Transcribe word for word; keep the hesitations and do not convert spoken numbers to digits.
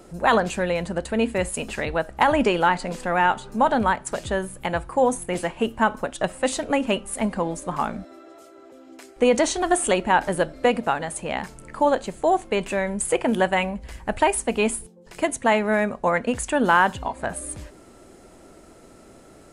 well and truly into the twenty-first century with L E D lighting throughout, modern light switches, and of course there's a heat pump which efficiently heats and cools the home. The addition of a sleep out is a big bonus here. Call it your fourth bedroom, second living, a place for guests, kids' playroom, or an extra large office.